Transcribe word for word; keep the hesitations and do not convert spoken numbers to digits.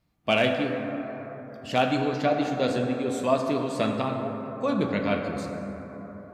पढ़ाई की, शादी हो, शादीशुदा जिंदगी हो, स्वास्थ्य हो, संतान हो, कोई भी प्रकार की हो सकती है।